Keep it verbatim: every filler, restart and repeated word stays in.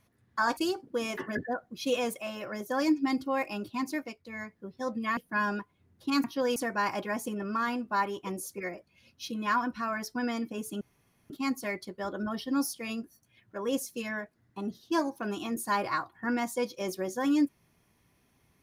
Alexi, with she is a resilient mentor and cancer victor who healed naturally from cancer by addressing the mind, body, and spirit. She now empowers women facing cancer to build emotional strength, release fear, and heal from the inside out. Her message is resilience